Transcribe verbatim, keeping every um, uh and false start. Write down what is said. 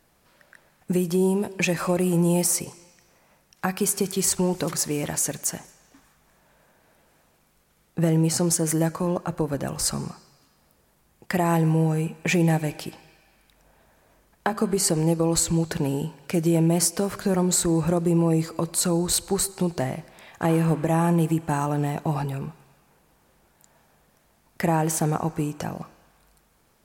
Vidím, že chorý nie si. Aký ste ti smútok zviera srdce. Veľmi som sa zľakol a povedal som: Kráľ môj, žij na veky. Ako by som nebol smutný, keď je mesto, v ktorom sú hroby mojich otcov, spustnuté a jeho brány vypálené ohňom. Kráľ sa ma opýtal: